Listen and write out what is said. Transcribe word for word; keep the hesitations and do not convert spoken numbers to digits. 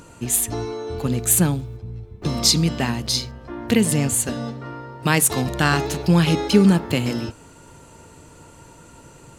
Conexão, intimidade, presença, mais contato com arrepio na pele.